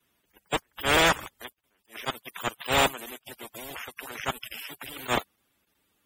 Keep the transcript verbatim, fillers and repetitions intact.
les jeunes qui travaillent, les métiers de bouche, tous les jeunes qui subliment